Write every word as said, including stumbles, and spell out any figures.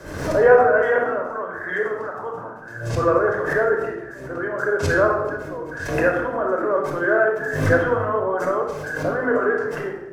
Ayer, ayer algunos escribieron algunas cosas por las redes sociales que tendríamos que esperar que asuman las nuevas autoridades, que asuman el nuevo gobernador. A mí me parece que